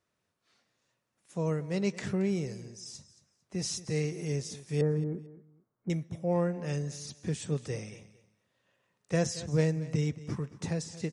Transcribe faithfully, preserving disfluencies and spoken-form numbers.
For many Koreans, this day is very important and special day. That's when they protested